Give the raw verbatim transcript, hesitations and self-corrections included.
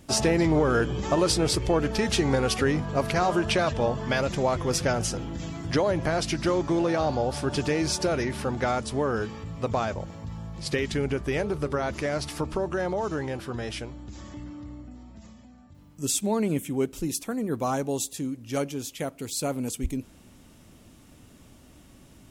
Sustaining Word, a listener-supported teaching ministry of Calvary Chapel, Manitowoc, Wisconsin. Join Pastor Joe Guglielmo for today's study from God's Word, the Bible. Stay tuned at the end of the broadcast for program ordering information. This morning, if you would, please turn in your Bibles to Judges chapter seven as we can.